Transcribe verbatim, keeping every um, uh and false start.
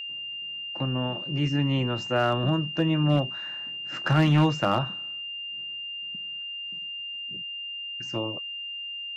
このディズニーのさ、もう本当にもう、不寛容さ。そう。